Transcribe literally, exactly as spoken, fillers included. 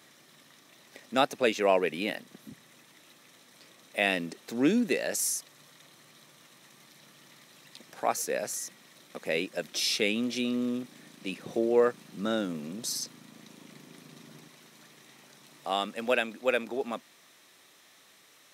not the place you're already in. And through this process, okay, of changing the hormones, um, and what I'm, what I'm, what my